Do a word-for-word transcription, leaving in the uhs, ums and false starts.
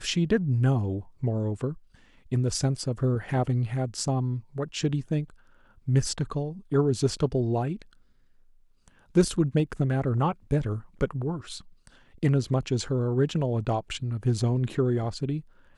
She did know, moreover, in the sense of her having had some, what should he think, mystical, irresistible light. This would make the matter not better, but worse, inasmuch as her original adoption of his own curiosity